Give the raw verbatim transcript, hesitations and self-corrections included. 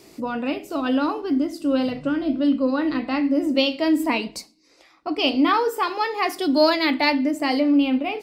bond, right? So along with this two electron, it will go and attack this vacant site. Okay, now someone has to go and attack this aluminum, right?